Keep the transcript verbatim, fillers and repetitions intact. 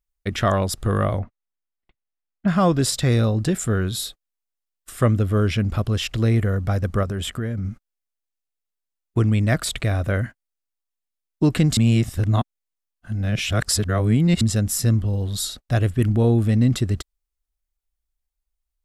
by Charles Perrault. How this tale differs from the version published later by the Brothers Grimm. When we next gather, we'll continue the and symbols that have been woven into the